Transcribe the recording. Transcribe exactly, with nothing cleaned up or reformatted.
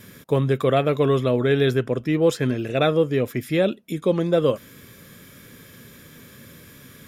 Condecorada con los laureles deportivos en el grado de oficial y comendador.